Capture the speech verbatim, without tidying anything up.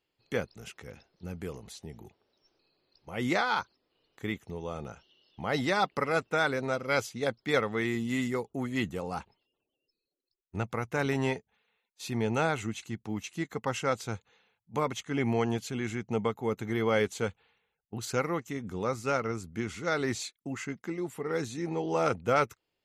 пятнышко на белом снегу. «Моя!» — крикнула она. «Моя проталина, раз я первая ее увидела!» На проталине семена, жучки-паучки копошатся, бабочка-лимонница лежит на боку, отогревается. У сороки глаза разбежались, уши клюв разинула, да